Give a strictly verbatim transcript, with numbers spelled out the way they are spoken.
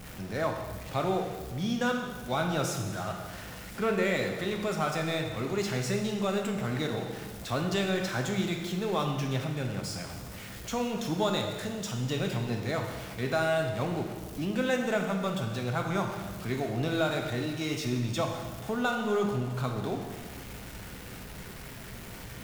인데요, 바로 미남 왕이었습니다. 그런데 필리프 사 세는 얼굴이 잘생긴과는 좀 별개로 전쟁을 자주 일으키는 왕 중에 한 명이었어요. 총 두 번의 큰 전쟁을 겪는데요. 일단 영국, 잉글랜드랑 한 번 전쟁을 하고요. 그리고 오늘날의 벨기에 즈음이죠. 폴랑드를 공격하고도